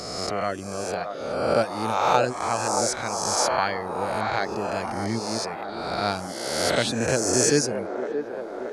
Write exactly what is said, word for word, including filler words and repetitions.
so I already know that. But you know, how, how has this kind of inspired or impacted like your music? Um, especially because this isn't